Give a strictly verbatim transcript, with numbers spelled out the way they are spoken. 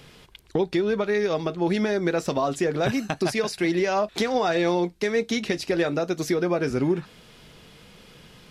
okay, ਉਹਦੇ ਬਾਰੇ ਮਤਲਬ ਉਹੀ ਮੈਂ ਮੇਰਾ ਸਵਾਲ ਸੀ ਅਗਲਾ ਕਿ ਤੁਸੀਂ ਆਸਟ੍ਰੇਲੀਆ ਕਿਉਂ ਆਏ ਹੋ, ਕਿਵੇਂ ਕੀ ਖਿੱਚ ਕੇ ਲਿਆਂਦਾ, ਤੇ ਤੁਸੀਂ ਉਹਦੇ ਬਾਰੇ ਜ਼ਰੂਰ